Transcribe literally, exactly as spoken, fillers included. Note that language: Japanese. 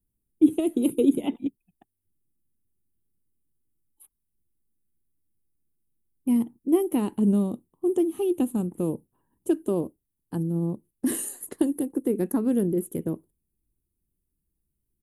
いやいやいやいや。いや、なんか、あの、本当に萩田さんと、ちょっと、あの、感覚というか被るんですけど、